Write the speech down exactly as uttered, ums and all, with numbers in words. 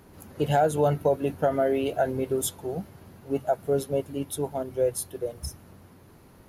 It has one public primary and middle school, with approximately two hundred students.